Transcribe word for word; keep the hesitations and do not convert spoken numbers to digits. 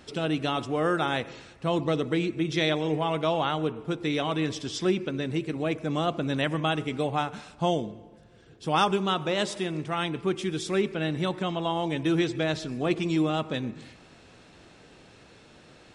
Study God's Word. I told Brother B J a little while ago I would put the audience to sleep and then he could wake them up and then everybody could go home. So I'll do my best in trying to put you to sleep and then he'll come along and do his best in waking you up and